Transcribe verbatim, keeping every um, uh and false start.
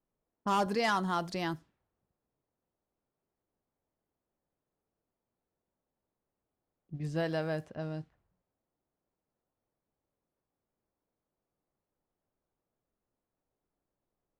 Hadrian, Hadrian. Güzel, evet, evet.